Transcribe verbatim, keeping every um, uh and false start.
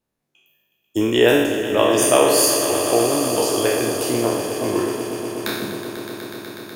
In the end, Ladislaus of Poland was elected king of Hungary.